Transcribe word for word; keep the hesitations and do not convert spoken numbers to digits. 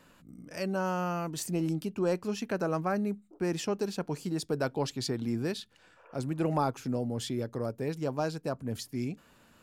Ένα, στην ελληνική του έκδοση καταλαμβάνει περισσότερες από χίλιες πεντακόσιες σελίδες. Ας μην τρομάξουν όμως οι ακροατές, διαβάζεται απνευστή.